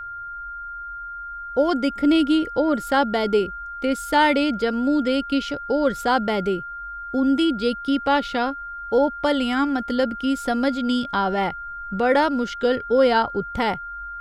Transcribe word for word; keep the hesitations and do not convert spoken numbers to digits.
ओह् दिक्खने गी होर स्हाबै दे ते साढ़े जम्मू दे किश होर स्हाबै दे उं'दी जेह्की भाशा ओह् भलेआं मतलब कि समझ नी आवै बड़ा मुश्कल होएआ उत्थै